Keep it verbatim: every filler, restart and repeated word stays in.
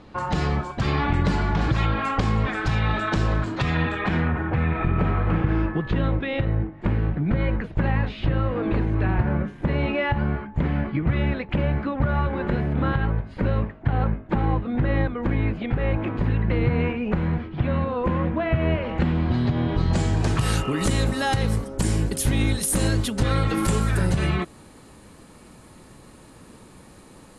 We'll jump in and make a splash, show 'em your style. Sing out, you really can't go wrong with a smile. Soak up all the memories you make it today your way. We'll live life, it's really such a wonderful thing.